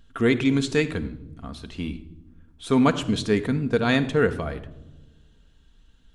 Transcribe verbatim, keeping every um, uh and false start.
"Greatly mistaken," answered he, "so much mistaken that I am terrified."